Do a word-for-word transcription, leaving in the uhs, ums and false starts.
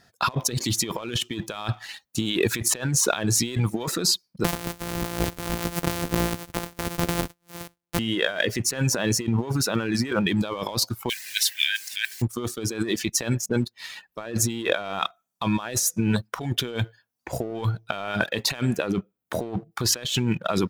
hauptsächlich die Rolle spielt da die Effizienz eines jeden Wurfes. Die äh, Effizienz eines jeden Wurfes analysiert und eben dabei herausgefunden, dass Würfe sehr, sehr effizient sind, weil sie äh, am meisten Punkte pro äh, Attempt, also pro Possession, also